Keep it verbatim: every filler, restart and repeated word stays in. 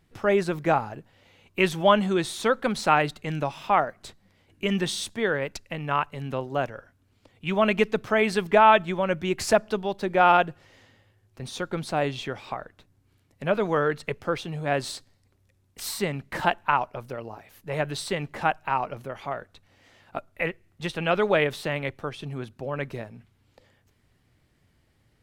praise of God, is one who is circumcised in the heart, in the spirit, and not in the letter. You want to get the praise of God, you want to be acceptable to God, then circumcise your heart. In other words, a person who has sin cut out of their life. They have the sin cut out of their heart. Uh, it, just another way of saying a person who is born again.